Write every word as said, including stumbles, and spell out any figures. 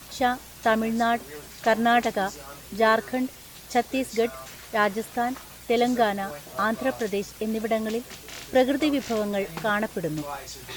തമിഴ്നാട്, കർണാടക, ജാർഖണ്ഡ്, ഛത്തീസ്ഗഡ്, രാജസ്ഥാൻ, തെലങ്കാന, ആന്ധ്രാപ്രദേശ് എന്നിവിടങ്ങളിൽ പ്രകൃതി വിഭവങ്ങൾ കാണപ്പെടുന്നു.